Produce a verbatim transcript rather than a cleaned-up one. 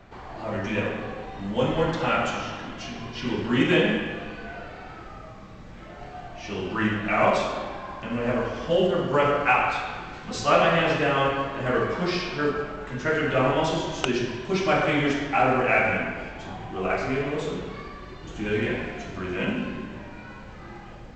Have her do that one more time. She, she, she will breathe in. She'll breathe out. I'm going to have her hold her breath out. I'm going to slide my hands down and have her push her contracted abdominal muscles so they should push my fingers out of her abdomen. So relax again, Melissa. Let's do that again. So breathe in.